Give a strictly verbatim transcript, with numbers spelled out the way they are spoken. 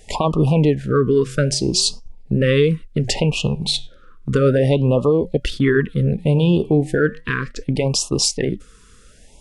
comprehended verbal offenses, nay, intentions, though they had never appeared in any overt act against the state.